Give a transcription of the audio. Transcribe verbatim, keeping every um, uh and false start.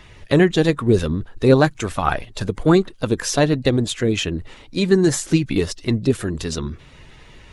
Energetic rhythm, they electrify to the point of excited demonstration even the sleepiest indifferentism.